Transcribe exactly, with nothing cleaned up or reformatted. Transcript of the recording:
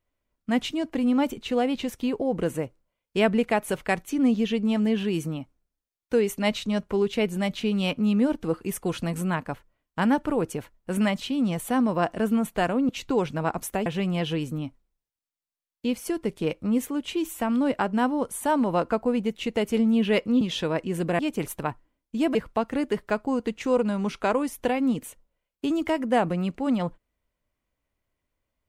начнет принимать человеческие образы и облекаться в картины ежедневной жизни, то есть начнет получать значение не мертвых и скучных знаков, а, напротив, значение самого разносторонне ничтожного обстояния жизни. И все-таки не случись со мной одного самого, как увидит читатель ниже, низшего изобразительства, я бы их покрытых какую-то черную мушкарой страниц и никогда бы не понял,